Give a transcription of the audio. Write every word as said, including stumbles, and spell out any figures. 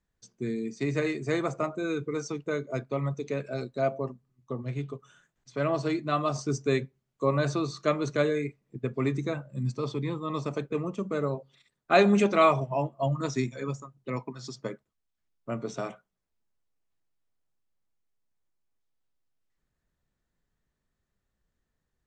Este, sí, sí hay, sí hay bastante empresas ahorita actualmente que acá por, por México. Esperamos hoy nada más este, con esos cambios que hay de política en Estados Unidos no nos afecte mucho, pero hay mucho trabajo, aún, aún así, hay bastante trabajo en ese aspecto, para empezar.